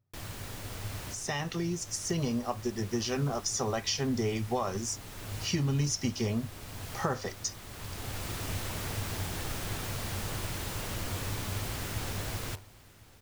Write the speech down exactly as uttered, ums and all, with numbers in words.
Sandley's singing of the division of Selection Day was, humanly speaking, perfect.